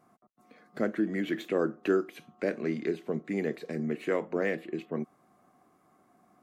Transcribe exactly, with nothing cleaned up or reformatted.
Country music star Dierks Bentley is from Phoenix, and Michelle Branch is from